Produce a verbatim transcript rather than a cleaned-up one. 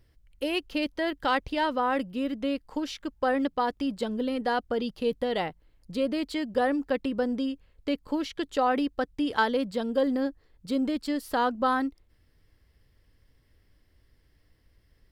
एह् खेतर काठियावाड़ गिर दे खुश्क पर्णपाती जंगलें दा परिखेतर ऐ, जेह्‌दे च गर्मकटिबंधी ते खुश्क चौड़ी पत्ती आह्‌ले जंगल न जिं'दे च सागबान,